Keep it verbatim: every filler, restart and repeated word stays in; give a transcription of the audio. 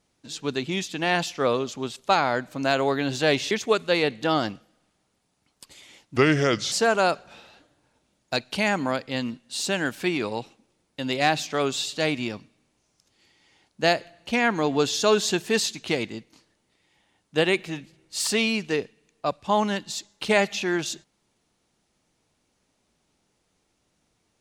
with the Houston Astros was fired from that organization. Here's what they had done. They had set up a camera in center field in the Astros stadium. That camera was so sophisticated that it could see the opponent's catcher's